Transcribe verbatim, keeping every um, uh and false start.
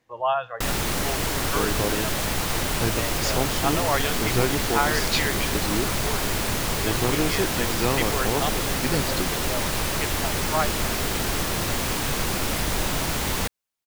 the lives of our young people. Everybody. And, uh, I know our young people are tired of hearing this report. People are incompetent. You know, it's kind of frightening.